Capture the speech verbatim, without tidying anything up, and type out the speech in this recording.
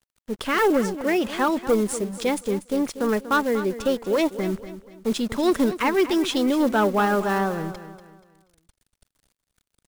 The cow was great help in suggesting things for my father to take with him, and she told him everything she knew about Wild Island.